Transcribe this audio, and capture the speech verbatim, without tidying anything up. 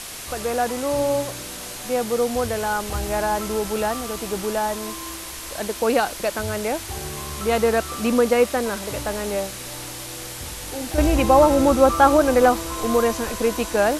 Dapat Bella dulu, dia berumur dalam anggaran dua bulan atau tiga bulan. Ada koyak dekat tangan dia. Dia ada lima jahitan lah dekat tangan dia. Ungka ni di bawah umur dua tahun adalah umur yang sangat kritikal.